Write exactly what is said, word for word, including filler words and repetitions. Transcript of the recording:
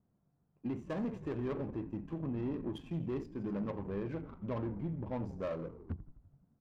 Les scènes extérieures ont été tournées au sud-est de la Norvège, dans le Gudbrandsdal.